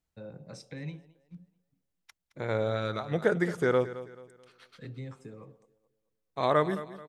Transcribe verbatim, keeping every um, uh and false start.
اسباني. آه لا، ممكن اديك اختيارات. اديني اختيارات. عربي